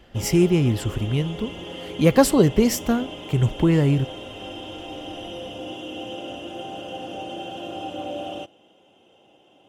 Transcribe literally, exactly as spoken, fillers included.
la miseria y el sufrimiento? ¿Y acaso detesta que nos pueda ir?